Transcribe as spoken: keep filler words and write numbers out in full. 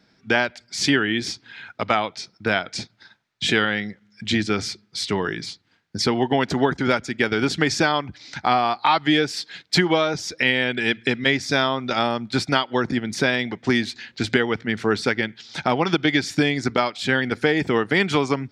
that series about that, sharing Jesus stories. And so we're going to work through that together. This may sound uh, obvious to us, and it, it may sound um, just not worth even saying, but please just bear with me for a second. Uh, one of the biggest things about sharing the faith or evangelism